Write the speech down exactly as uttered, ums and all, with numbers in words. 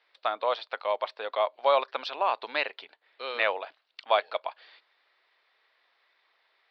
jostain toisesta kaupasta, joka voi olla tämmöisen laatumerkin mm. neule vaikkapa.